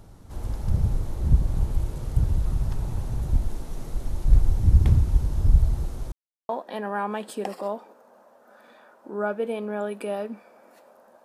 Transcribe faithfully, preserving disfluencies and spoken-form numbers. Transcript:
And around my cuticle. Rub it in really good.